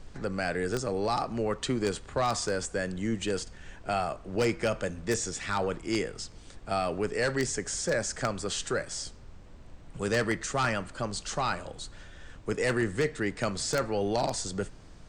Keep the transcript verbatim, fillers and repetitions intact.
The matter is, there's a lot more to this process than you just uh, wake up and this is how it is. Uh, with every success comes a stress. With every triumph comes trials. With every victory comes several losses before